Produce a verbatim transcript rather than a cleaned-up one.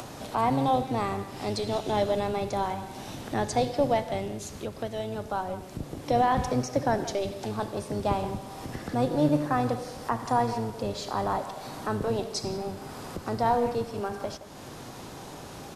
I am an old man and do not know when I may die. Now take your weapons, your quiver and your bow. Go out into the country and hunt me some game. Make me the kind of appetizing dish I like and bring it to me, and I will give you my fish.